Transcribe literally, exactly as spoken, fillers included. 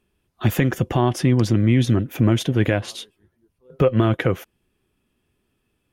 I think the party was an amusement for most of the guests, but Mirko